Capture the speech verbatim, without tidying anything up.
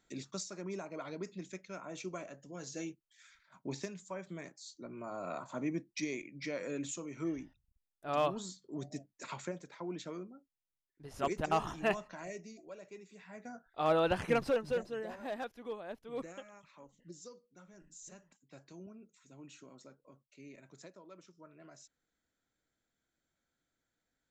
القصه جميله، عجبتني الفكره، عايز اشوف بقى يقدموها ازاي. within five minutes لما حبيبه جي, جي... سوري هوري تفوز وحرفيا تتحول لشاورما بالظبط، اه عادي ولا كان في حاجه. اه ده كده سوري سوري سوري هاف تو جو هاف تو جو ده بالظبط، ده فعلا set the tone for the whole show. I was like اوكي، انا كنت ساعتها والله بشوف وانا نايم على